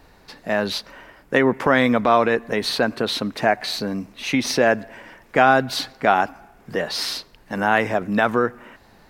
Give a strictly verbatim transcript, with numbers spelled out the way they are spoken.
As they were praying about it, they sent us some texts, and she said, God's got this, and I have never